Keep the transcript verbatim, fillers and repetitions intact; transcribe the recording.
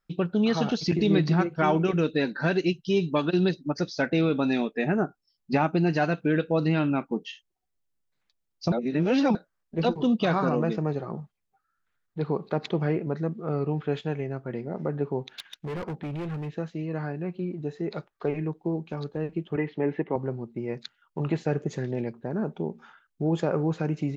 पर तुम ये हाँ सोचो सिटी में जहाँ एक्टिविटी की क्राउडेड होते हैं घर, एक के एक बगल में मतलब सटे हुए बने होते हैं ना, जहाँ पे ना ज्यादा पेड़ पौधे हैं और ना कुछ, समझ रहे हो? तब देखो तुम क्या हाँ हाँ मैं करोगे? समझ रहा हूँ। देखो तब तो भाई मतलब रूम फ्रेशनर लेना पड़ेगा, बट देखो मेरा ओपिनियन हमेशा से ये रहा है ना कि जैसे अब कई लोग को क्या होता है कि थोड़े स्मेल से प्रॉब्लम होती है, उनके सर पे चढ़ने लगता है ना, तो वो सा, वो सारी चीजें